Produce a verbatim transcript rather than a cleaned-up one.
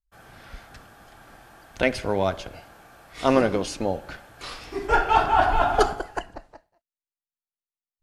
Thanks for watching. I'm gonna go smoke.